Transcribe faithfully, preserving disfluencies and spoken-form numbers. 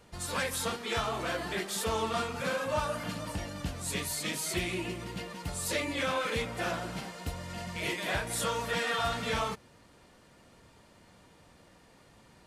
Slechts op jou heb ik zo lang gewacht. Si, si, si, signorita, ik heb zoveel aan jou.